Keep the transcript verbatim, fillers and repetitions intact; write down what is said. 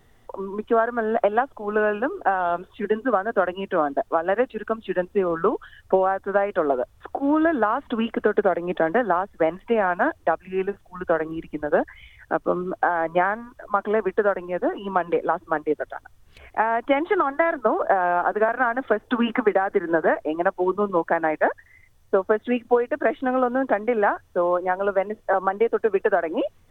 മിക്കവാറും എല്ലാ സ്കൂളുകളിലും സ്റ്റുഡൻസ് വന്ന് തുടങ്ങിയിട്ടുമുണ്ട്. വളരെ ചുരുക്കം സ്റ്റുഡൻസേ ഉള്ളൂ പോകാത്തതായിട്ടുള്ളത്. സ്കൂള് ലാസ്റ്റ് വീക്ക് തൊട്ട് തുടങ്ങിയിട്ടുണ്ട്. ലാസ്റ്റ് വെൻസ്ഡേ ആണ് ഡബ്ല്യു എയിൽ സ്കൂൾ തുടങ്ങിയിരിക്കുന്നത്. അപ്പം ഞാൻ മക്കളെ വിട്ടു തുടങ്ങിയത് ഈ മൺഡേ ലാസ്റ്റ് മൺഡേ തൊട്ടാണ്. ടെൻഷൻ ഉണ്ടായിരുന്നു. അത് കാരണമാണ് ഫസ്റ്റ് വീക്ക് വിടാതിരുന്നത്, എങ്ങനെ പോകുന്നു നോക്കാനായിട്ട്. സോ ഫസ്റ്റ് വീക്ക് പോയിട്ട് പ്രശ്നങ്ങളൊന്നും കണ്ടില്ല. സോ ഞങ്ങൾ വെൻ മൺഡേ തൊട്ട് വിട്ടു തുടങ്ങി.